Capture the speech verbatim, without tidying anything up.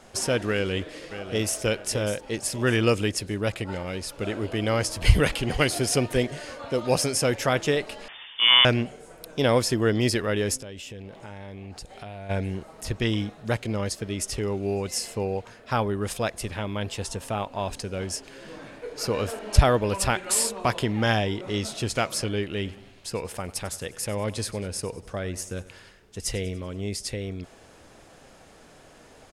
Said really is that uh, it's really lovely to be recognised, but it would be nice to be recognised for something that wasn't so tragic. Um, you know, obviously we're a music radio station, and um, to be recognised for these two awards for how we reflected how Manchester felt after those sort of terrible attacks back in May is just absolutely sort of fantastic. So I just want to sort of praise the, the team, our news team.